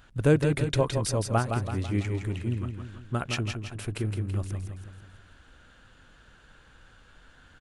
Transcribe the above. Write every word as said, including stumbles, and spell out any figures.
But though Doug had talked himself back into his usual good humour, Matcham had forgiven him nothing.